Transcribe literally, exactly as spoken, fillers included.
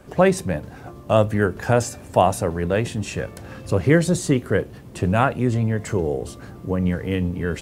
Placement of your cusp fossa relationship. So here's a secret to not using your tools when you're in your